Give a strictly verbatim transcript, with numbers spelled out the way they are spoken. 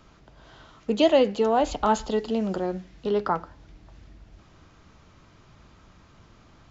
Где родилась Астрид Линдгрен или как?